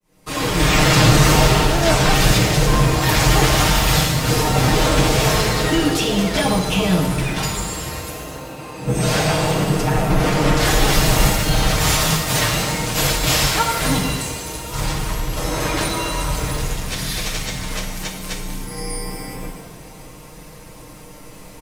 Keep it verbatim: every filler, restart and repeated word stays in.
Blue team double kill.